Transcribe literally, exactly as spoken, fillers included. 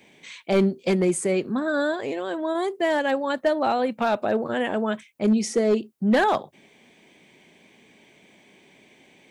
And, and they say, Ma, you know, I want that. I want that lollipop. I want it. I want, and you say, no.